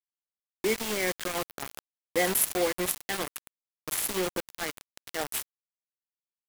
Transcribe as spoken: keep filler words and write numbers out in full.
Didier Drogba then scored his penalty to seal the fight for Chelsea.